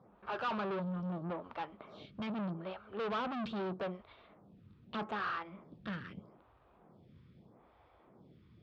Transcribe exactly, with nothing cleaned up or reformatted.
แล้วก็เอามารวมรวมๆกันได้เป็นหนึ่งเล่มหรือว่าบางทีเป็นอาจารย์อ่าน